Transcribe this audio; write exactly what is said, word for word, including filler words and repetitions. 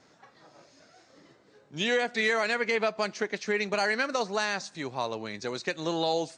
Year after year, I never gave up on trick-or-treating, but I remember those last few Halloweens. I was getting a little old